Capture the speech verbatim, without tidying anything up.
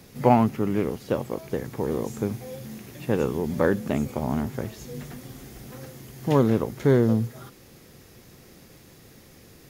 bonked her little self up there. Poor little Pooh. She had a little bird thing fall on her face. Poor little Pooh.